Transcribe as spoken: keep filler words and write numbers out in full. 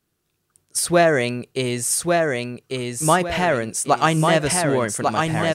Swearing is swearing is my swearing parents like I never swore in front like of my I parents.